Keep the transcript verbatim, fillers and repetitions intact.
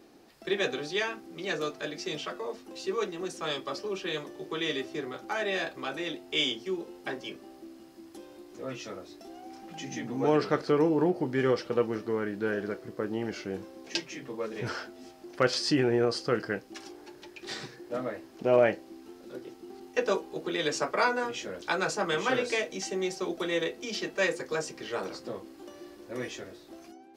Привет, друзья! Меня зовут Алексей Иншаков. Сегодня мы с вами послушаем укулеле фирмы Aria модель эй ю один. Давай еще раз. Чуть-чуть пободрее. Можешь как-то ру руку берешь, когда будешь говорить, да, или так приподнимешь и... Чуть-чуть пободрее. Почти, но не настолько. Давай. Давай. Окей. Это укулеле сопрано. Еще раз. Она самая еще маленькая раз. из семейства укулеле и считается классикой жанра. Стоп. Давай еще раз.